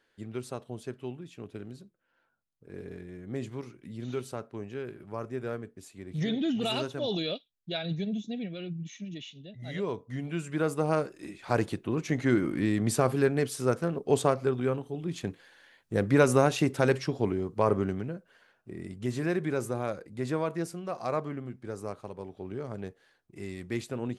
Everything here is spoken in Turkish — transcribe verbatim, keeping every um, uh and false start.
yirmi dört saat konsept olduğu için otelimizin e, mecbur yirmi dört saat boyunca vardiya devam etmesi gerekiyor. Gündüz Biz rahat zaten... mı oluyor? Yani gündüz ne bileyim böyle bir düşününce şimdi. Hani... Yok, gündüz biraz daha e, hareketli olur. Çünkü e, misafirlerin hepsi zaten o saatlerde uyanık olduğu için yani biraz daha şey talep çok oluyor bar bölümüne. E, geceleri biraz daha gece vardiyasında ara bölümü biraz daha kalabalık oluyor. Hani e, beşten on